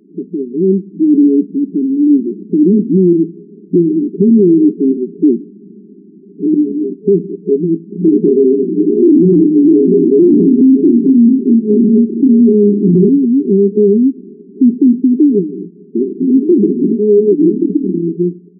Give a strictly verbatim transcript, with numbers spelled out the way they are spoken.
to prevent radiation from moving. So that means that the accumulation of heat and the surface of each